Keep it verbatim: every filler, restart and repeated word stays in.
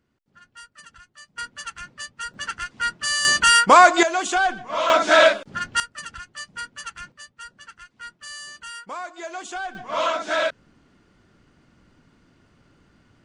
Magyar lösen! Market! Magyar lösen! Market!